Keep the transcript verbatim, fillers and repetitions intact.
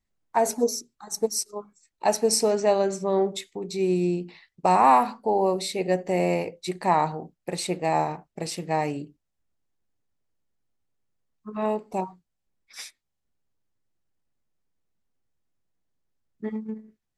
As, pes- as pessoas, as pessoas elas vão tipo de barco ou chega até de carro para chegar para chegar aí? Ah, tá. Hum.